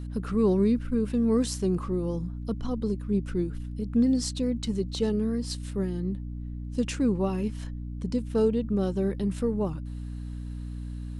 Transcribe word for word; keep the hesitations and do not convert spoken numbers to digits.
A cruel reproof, and worse than cruel, a public reproof administered to the generous friend, the true wife, the devoted mother, and for what?